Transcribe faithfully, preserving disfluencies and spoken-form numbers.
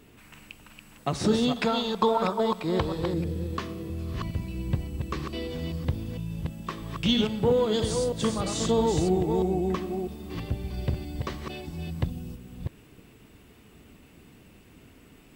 I think I'm gonna make it. Giving voice to my soul.